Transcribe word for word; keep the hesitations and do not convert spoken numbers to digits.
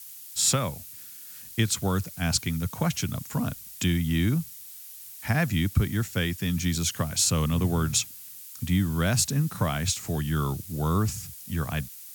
So, it's worth asking the question up front. Do you, have you put your faith in Jesus Christ? So, in other words, do you rest in Christ for your worth, your